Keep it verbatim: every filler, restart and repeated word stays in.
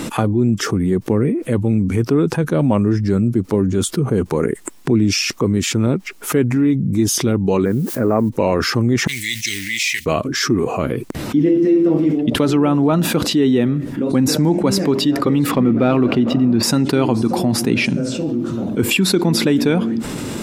আগুন ছড়িয়ে পড়ে এবং ভেতরে থাকা মানুষজন বিপর্যস্ত হয়ে পড়ে। পুলিশ কমিশনার ফ্রেডরিক গিসলার বলেন, অ্যালার্ম পাওয়ার সঙ্গে সঙ্গে জরুরি সেবা শুরু হয়। It was around one thirty a.m. when smoke was spotted coming from a bar located in the center of the Cran station. A few seconds later,